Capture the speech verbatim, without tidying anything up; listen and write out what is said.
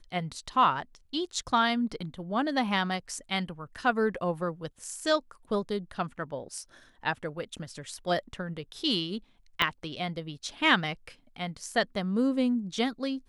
and Tot each climbed into one of the hammocks and were covered over with silk-quilted comfortables, after which Mister Split turned a key at the end of each hammock and set them moving gently